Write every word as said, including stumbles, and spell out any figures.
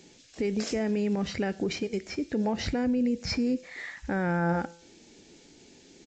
তো এদিকে আমি মশলা কষিয়ে নিচ্ছি। তো মশলা আমি নিচ্ছি